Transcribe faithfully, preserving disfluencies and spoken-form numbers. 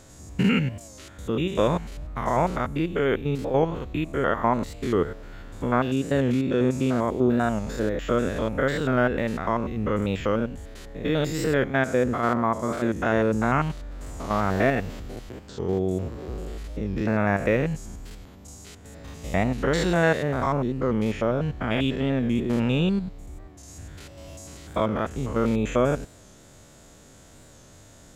So yeah, ako Peter Info, Peter Hanks here. Makita dito yung unang selection of personal and account information. Yung siselect natin para makapagpalit tayo ng pangalan. So, hindi na natin. And personal and account information, makita nyo dito yung name, contact information,